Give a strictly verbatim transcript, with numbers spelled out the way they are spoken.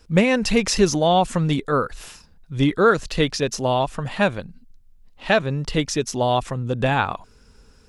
Man takes his law from the earth. The earth takes its law from heaven. Heaven takes its law from the Tao.